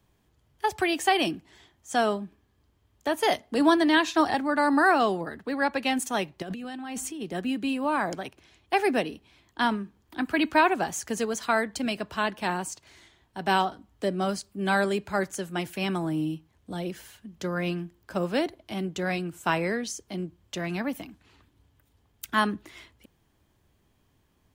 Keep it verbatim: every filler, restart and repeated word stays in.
That's pretty exciting. So that's it. We won the National Edward R. Murrow Award. We were up against like W N Y C, W B U R, like everybody. Um, I'm pretty proud of us because it was hard to make a podcast about the most gnarly parts of my family life during COVID and during fires and during everything. Um,